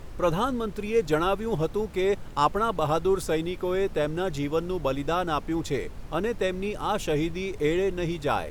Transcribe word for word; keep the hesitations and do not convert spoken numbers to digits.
પ્રધાનમંત્રીએ જણાવ્યું હતું કે આપણા બહાદુર સૈનિકોએ તેમના જીવનનું બલિદાન આપ્યું છે અને તેમની આ શહીદી એળે નહીં જાય.